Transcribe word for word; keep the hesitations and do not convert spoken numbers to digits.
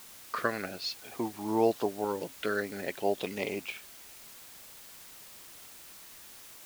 Cronus, who ruled the world during the Golden Age.